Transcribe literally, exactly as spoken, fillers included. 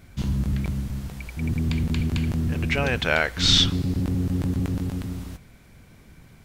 And a giant axe.